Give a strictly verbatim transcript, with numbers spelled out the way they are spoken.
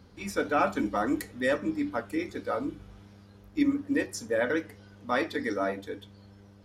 Dieser Datenbank werden die Pakete dann im Netzwerk weitergeleitet.